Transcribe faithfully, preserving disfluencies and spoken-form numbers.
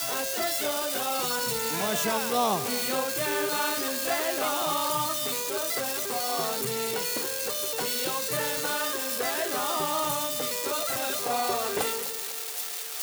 ماشاءالله